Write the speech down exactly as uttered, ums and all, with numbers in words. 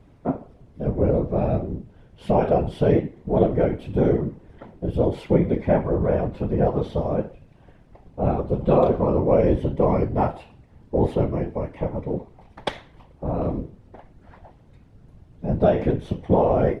That will, um, sight unseen, what I'm going to do is I'll swing the camera around to the other side. Uh, the die, by the way, is a die nut, also made by Capital. Um, and they can supply